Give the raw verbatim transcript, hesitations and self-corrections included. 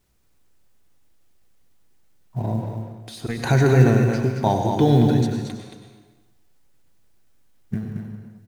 哦，所以它是为了出保护动物的角度。嗯。